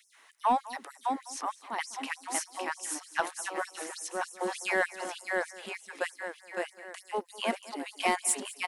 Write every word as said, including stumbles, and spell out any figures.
All my problems, all my accounts, accounts of the earth, the year, the year, the year, but, but will be empty against the